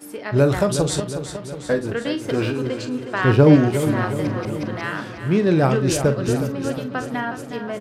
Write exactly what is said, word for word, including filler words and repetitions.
si للخمسة وستين تجوز. مين اللي عم يستبدل؟